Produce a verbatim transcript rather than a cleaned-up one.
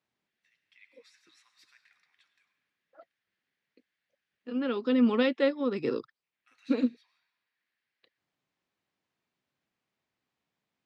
なんならお金もらいたい方だけど。